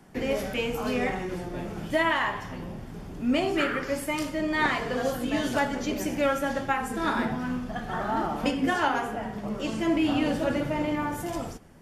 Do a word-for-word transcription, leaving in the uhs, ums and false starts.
This space here, that maybe represents the knife that was used by the gypsy girls at the past time. Because it can be used for defending ourselves.